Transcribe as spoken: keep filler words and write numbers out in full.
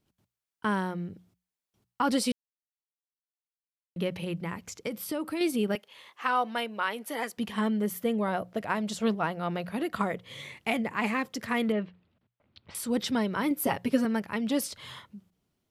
Um, I'll just use get paid next. It's so crazy, like how my mindset has become this thing where I, like I'm just relying on my credit card, and I have to kind of switch my mindset because I'm like I'm just